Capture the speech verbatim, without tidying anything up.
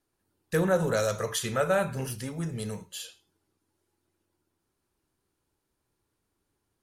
Té una durada aproximada d'uns díhuit minuts.